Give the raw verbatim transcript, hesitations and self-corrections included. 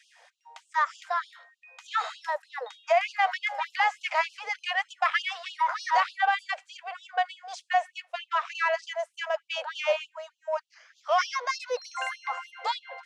صح صح يلا يلا يا ريتنا بنرمي بلاستيك هيفيد الكائنات البحرية، ده احنا بقالنا كتير بنقول ما نرميش بلاستيك في البحر علشان السمك بيعيا ويموت.